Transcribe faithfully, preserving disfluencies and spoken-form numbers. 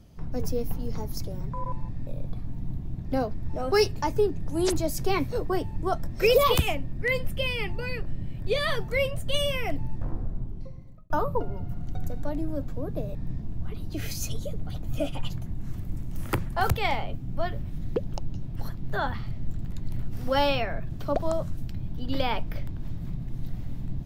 Let's see if you have scanned. No. no. Wait, I think green just scanned. Wait, look. Green yes. scan. Green scan. Yeah, green scan. Oh, somebody reported. Why did you say it like that? Okay, but what the? Where? Purple elect.